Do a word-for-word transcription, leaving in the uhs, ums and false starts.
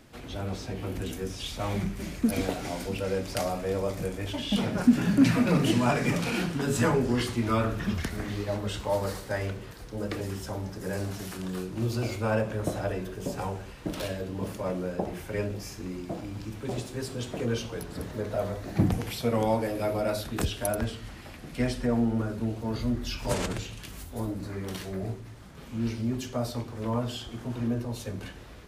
Já não sei quantas vezes são, uh, alguns já deve estar lá bem outra vez que não nos larga, mas é um gosto enorme, porque é uma escola que tem uma tradição muito grande de nos ajudar a pensar a educação uh, de uma forma diferente e, e, e depois isto vê-se nas pequenas coisas. Eu comentava com a professora Olga, ainda agora a subir as escadas, que esta é uma de um conjunto de escolas onde eu vou e os miúdos passam por nós e cumprimentam sempre.